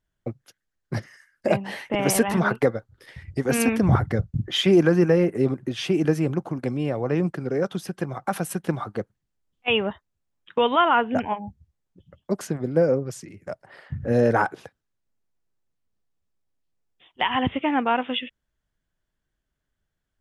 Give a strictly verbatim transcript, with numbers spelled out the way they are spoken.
انت يبقى يا الست لهوي. محجبة. يبقى الست امم. المحجبة، الشيء الذي لا ي... الشيء الذي يملكه الجميع ولا يمكن رؤيته، الست المحجبة، الست المحجبة. ايوه، والله لا، العظيم اه. اقسم بالله اه، بس ايه، لا. آه العقل. لا على فكرة انا بعرف اشوف